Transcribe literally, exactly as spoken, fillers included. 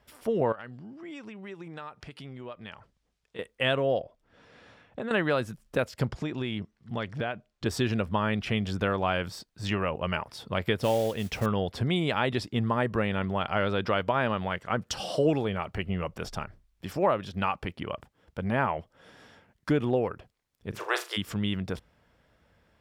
Four, I'm really, really not picking you up now at all. And then I realized that that's completely, like, that decision of mine changes their lives zero amounts. Like, it's all internal to me. I just, in my brain, I'm like, as I drive by them, I'm like, I'm totally not picking you up this time. Before, I would just not pick you up. But now, good Lord, it's risky for me even to